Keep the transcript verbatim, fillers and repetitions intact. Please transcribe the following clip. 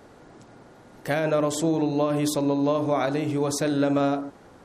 كان رسول الله صلى الله عليه وسلم